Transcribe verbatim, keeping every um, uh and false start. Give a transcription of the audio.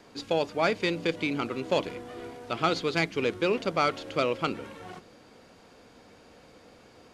his fourth wife in fifteen forty. The house was actually built about twelve hundred.